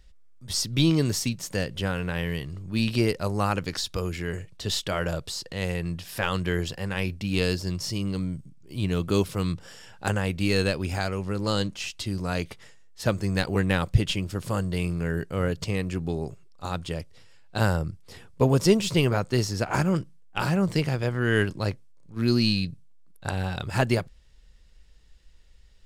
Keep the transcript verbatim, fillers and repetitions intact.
being in the seats that John and I are in, we get a lot of exposure to startups and founders and ideas, and seeing them, you know, go from an idea that we had over lunch to like something that we're now pitching for funding or, or a tangible object. Um, but what's interesting about this is I don't, I don't think I've ever like really um, had the